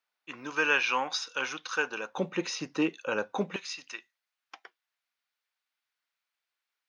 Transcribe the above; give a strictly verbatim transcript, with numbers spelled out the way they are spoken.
Une nouvelle agence ajouterait de la complexité à la complexité.